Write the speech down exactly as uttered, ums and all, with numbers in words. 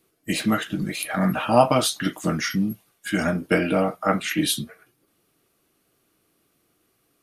Ich möchte mich Herrn Harbers Glückwünschen für Herrn Belder anschließen.